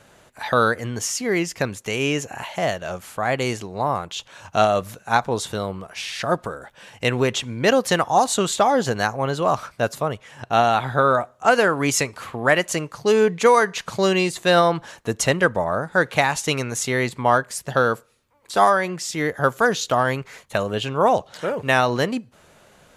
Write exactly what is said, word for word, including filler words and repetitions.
her in the series comes days ahead of Friday's launch of Apple's film Sharper, in which Middleton also stars in that one as well. That's funny. Uh, her other recent credits include George Clooney's film The Tender Bar. Her casting in the series marks her starring ser- her first starring television role. Oh. Now, Lindy